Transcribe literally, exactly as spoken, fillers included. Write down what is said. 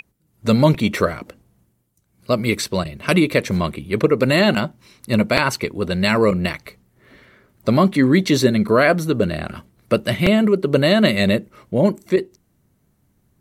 The monkey trap. Let me explain. How do you catch a monkey? You put a banana in a basket with a narrow neck. The monkey reaches in and grabs the banana, but the hand with the banana in it won't fit